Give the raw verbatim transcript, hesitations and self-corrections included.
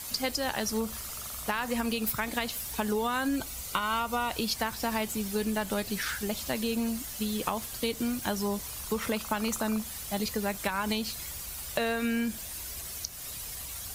hätte. Also klar, sie haben gegen Frankreich verloren, aber ich dachte halt, sie würden da deutlich schlechter gegen die auftreten. Also so schlecht fand ich es dann ehrlich gesagt gar nicht. Ähm,